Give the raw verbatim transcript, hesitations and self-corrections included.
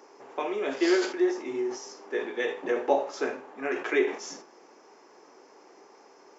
For me, my favorite place is that that the box one, you know, the crates.